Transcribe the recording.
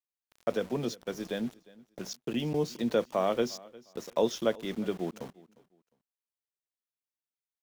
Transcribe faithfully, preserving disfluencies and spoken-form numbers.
hat der Bundespräsident als Primus inter pares das ausschlaggebende Votum.